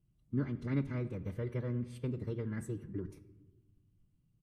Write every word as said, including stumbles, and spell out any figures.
Nur ein kleiner Teil der Bevölkerung spendet regelmäßig Blut.